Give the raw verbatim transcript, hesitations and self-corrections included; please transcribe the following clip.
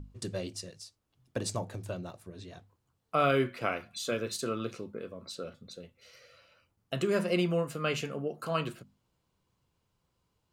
debate it, but it's not confirmed that for us yet. Okay, so there's still a little bit of uncertainty. And do we have any more information on what kind of...